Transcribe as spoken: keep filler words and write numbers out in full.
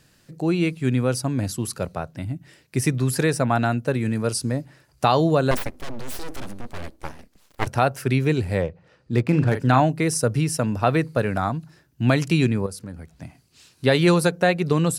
कोई एक यूनिवर्स हम महसूस कर पाते हैं, किसी दूसरे समानांतर यूनिवर्स में ताऊ वाला सिक्का दूसरी तरफ भी पलटता है। अर्थात फ्री विल है, लेकिन घटनाओं के सभी संभावित परिणाम मल्टी यूनिवर्स में घटते हैं। या ये हो सकता है कि दोनों